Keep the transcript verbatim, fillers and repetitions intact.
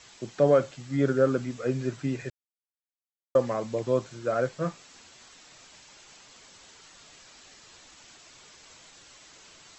والطبق الكبير ده اللي بيبقى ينزل فيه حته مع البطاطس دي، عارفها؟